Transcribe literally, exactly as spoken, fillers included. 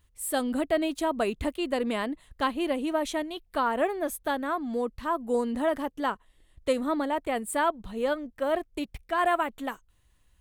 संघटनेच्या बैठकीदरम्यान काही रहिवाशांनी कारण नसताना मोठा गोंधळ घातला तेव्हा मला त्यांचा भयंकर तिटकारा वाटला.